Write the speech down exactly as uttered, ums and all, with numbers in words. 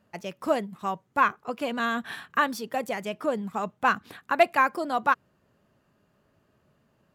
食一困互饱 ，OK 吗？暗时搁食一困互饱，啊要加困互饱。